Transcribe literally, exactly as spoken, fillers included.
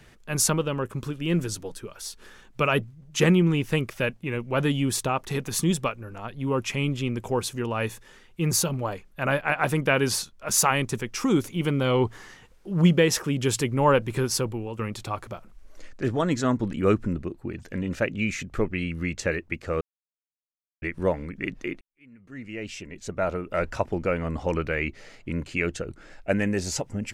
and some of them are completely invisible to us. But I genuinely think that, you know, whether you stop to hit the snooze button or not, you are changing the course of your life in some way. And I, I think that is a scientific truth, even though we basically just ignore it because it's so bewildering to talk about. There's one example that you open the book with, and in fact, you should probably retell it because it wrong. It, it, in abbreviation, it's about a, a couple going on holiday in Kyoto, and then there's a supplementary